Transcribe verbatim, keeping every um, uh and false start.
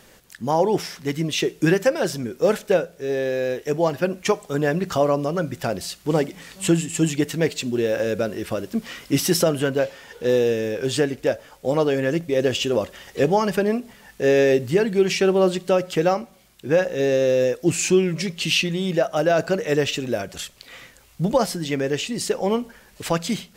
maruf dediğimiz şey üretemez mi? Örf de e, Ebu Hanife'nin çok önemli kavramlarından bir tanesi. Buna söz, sözü getirmek için buraya e, ben ifade ettim. İstisna üzerinde e, özellikle ona da yönelik bir eleştiri var. Ebu Hanife'nin e, diğer görüşleri birazcık daha kelam ve e, usulcü kişiliğiyle alakalı eleştirilerdir. Bu bahsedeceğim eleştiri ise onun fakih